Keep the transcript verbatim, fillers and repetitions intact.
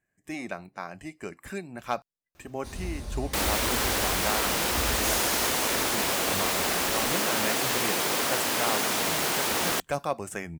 ที่ต่างๆที่เกิดขึ้นนะครับทิโมธีชุบครับที่ติดตามได้ตอนนี้ในอินเทอร์เน็ตเก้าสิบเก้า เก้าสิบเก้าเปอร์เซ็นต์